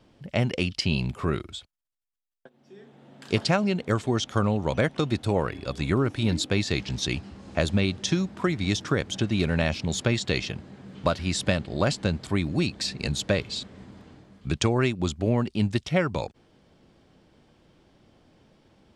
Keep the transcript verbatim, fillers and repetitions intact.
and eighteen crews. Italian Air Force Colonel Roberto Vittori of the European Space Agency has made two previous trips to the International Space Station, but he spent less than three weeks in space. Vittori was born in Viterbo,